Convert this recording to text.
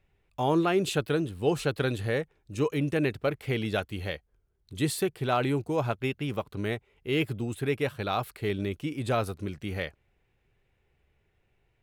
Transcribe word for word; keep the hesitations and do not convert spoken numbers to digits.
On line شطرنج وہ شطرنج ہے جو انٹرنیٹ پر کھیلی جاتی ہے جس سے کھلاڑیوں کو حقیقی وقت میں ایک دوسرے کے خلاف کھیلنے کی اجازت ملتی ہے۔